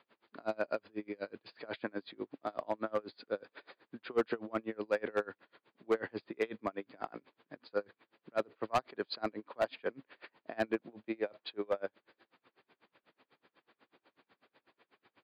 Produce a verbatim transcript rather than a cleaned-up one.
uh, of the uh, discussion, as you uh, all know, is uh, Georgia one year later, where has the aid money gone? It's a rather provocative sounding question, and it will be up to uh,